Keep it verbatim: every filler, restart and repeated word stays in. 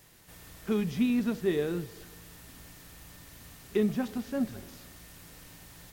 who Jesus is in just a sentence.